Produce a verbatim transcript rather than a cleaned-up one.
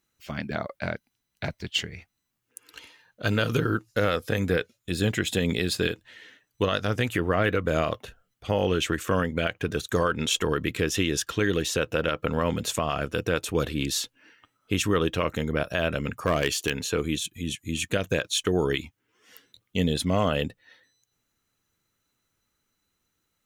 find out at, at the tree. Another uh, thing that is interesting is that, well, I, I think you're right about Paul is referring back to this garden story because he has clearly set that up in Romans five, that that's what he's he's really talking about, Adam and Christ. And so he's he's he's got that story in his mind.